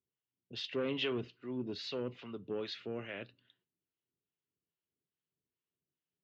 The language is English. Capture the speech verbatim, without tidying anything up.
The stranger withdrew the sword from the boy's forehead.